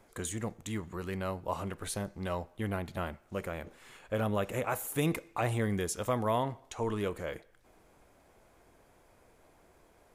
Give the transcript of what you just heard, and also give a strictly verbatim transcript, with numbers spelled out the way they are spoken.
Because you don't, do you really know one hundred percent? No, you're ninety-nine, like I am. And I'm like, hey, I think I'm hearing this. If I'm wrong, totally okay.